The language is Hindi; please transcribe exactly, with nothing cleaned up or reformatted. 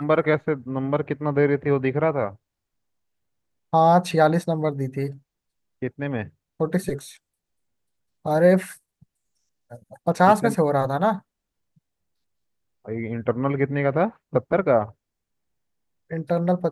नंबर कैसे, नंबर कितना दे रही थी वो दिख रहा था? हाँ, छियालीस नंबर दी थी। कितने में? Forty six. अरे, पचास में कितने? से हो रहा था ना। इंटरनल कितने का था? सत्तर का? इंटरनल